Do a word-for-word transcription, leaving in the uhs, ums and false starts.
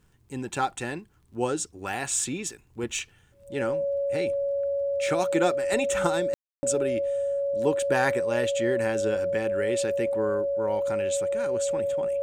in the top ten was last season, which, you know, hey, chalk it up. Anytime somebody looks back at last year and has a, a bad race, I think we're we're all kind of just like, oh, it was twenty twenty.